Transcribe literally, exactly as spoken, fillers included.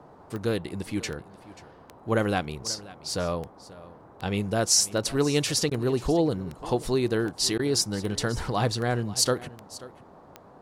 for good in the future, whatever that means. So, I mean, that's that's really interesting and really cool, and hopefully they're serious and they're going to turn their lives around and start